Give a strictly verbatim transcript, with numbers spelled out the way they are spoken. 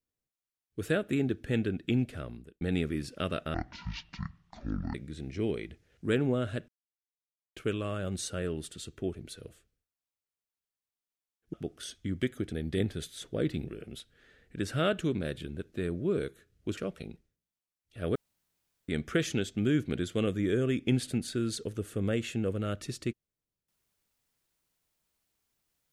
Without the independent income that many of his other artistic colleagues enjoyed, Renoir had to rely on sales to support himself. With books ubiquitous in dentists' waiting rooms, it is hard to imagine that their work was shocking. However, the Impressionist movement is one of the early instances of the formation of an artistic